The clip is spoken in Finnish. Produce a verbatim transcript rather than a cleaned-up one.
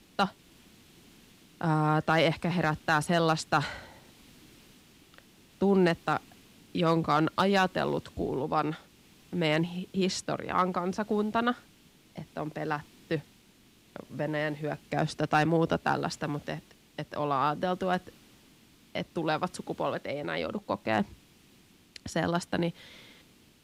tunteellisuutta ää, tai ehkä herättää sellaista tunnetta, jonka on ajatellut kuuluvan meidän historiaan kansakuntana, että on pelätty Venäjän hyökkäystä tai muuta tällaista, mutta että et ollaan ajateltu, että et tulevat sukupolvet ei enää joudu kokemaan sellaista, niin